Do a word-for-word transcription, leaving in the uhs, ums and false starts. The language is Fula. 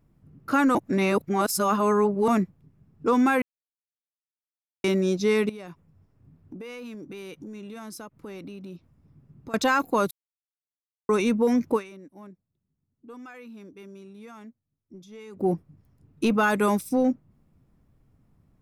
Kano ne mashahuruhun ɗo mari e Nigeria be himɓe miliyon sappo e ɗiɗi. Port Harcourt wuro Ibonko'en on ɗo mari himɓe miliyon jego. Ibadan fu